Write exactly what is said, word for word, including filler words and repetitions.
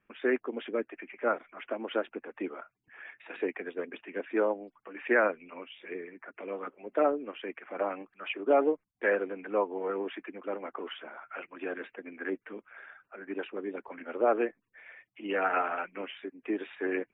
non sei como se vai tipificar, non estamos á expectativa. Xa sei que desde a investigación policial non se cataloga como tal, non sei que farán no xulgado, pero, dende logo, eu si teño claro unha cousa, as mulleres teñen dereito a vivir a súa vida con liberdade e a non sentirse